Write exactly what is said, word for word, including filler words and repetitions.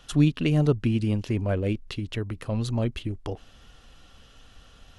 Sweetly and obediently my late teacher becomes my pupil.